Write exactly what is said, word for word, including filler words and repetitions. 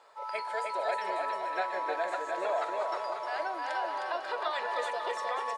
Hey, Crystal, I didn't know. I didn't know. That's slow. I don't know. Oh, come on, Crystal. What's wrong with